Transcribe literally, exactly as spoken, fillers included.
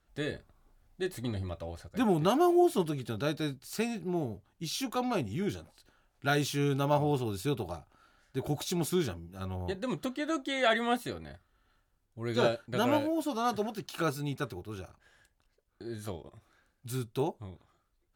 でで次の日また大阪行って。でも生放送の時ってのは大体もういっしゅうかんまえに言うじゃん。来週生放送ですよとかで告知もするじゃん。あのいやでも時々ありますよね。俺が生放送だなと思って聞かずにいたってことじゃん。そうずっと、うん、